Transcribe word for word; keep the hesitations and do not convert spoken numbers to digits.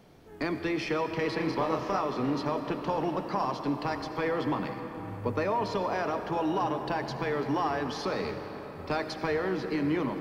Empty shell casings by the thousands help to total the cost in taxpayers' money. But they also add up to a lot of taxpayers' lives saved. Taxpayers in uniform.